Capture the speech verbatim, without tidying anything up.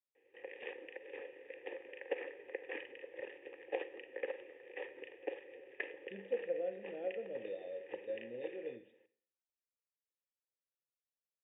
Türkçe kazancı nereden alıyor A F P? Yani neye göre yüksek?